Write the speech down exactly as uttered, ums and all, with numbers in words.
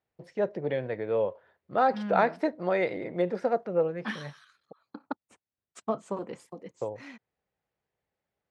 付き合ってくれるんだけど、まあ、きっと飽きうん。てもう、え、めんどくさかっただろうね、きっとね。そうそうですそうです。そう。